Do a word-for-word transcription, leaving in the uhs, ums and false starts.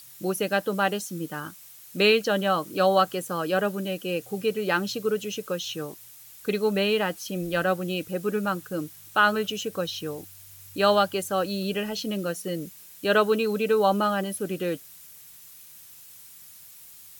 모세가 또 말했습니다. 매일 저녁 여호와께서 여러분에게 고기를 양식으로 주실 것이요. 그리고 매일 아침 여러분이 배부를 만큼 빵을 주실 것이요. 여호와께서 이 일을 하시는 것은 여러분이 우리를 원망하는 소리를